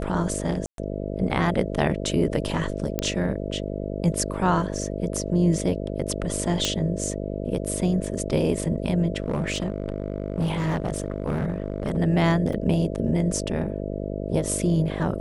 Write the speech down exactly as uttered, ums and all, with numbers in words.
process and added thereto the Catholic Church, its cross, its music, its processions, its saints' days and image worship. We have, as it were, been the man that made the minster. We have seen how it